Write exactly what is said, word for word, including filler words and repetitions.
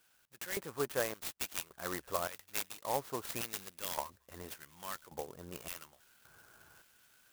The trait of which I am speaking, I replied, may be also seen in the dog, and is remarkable in the animal.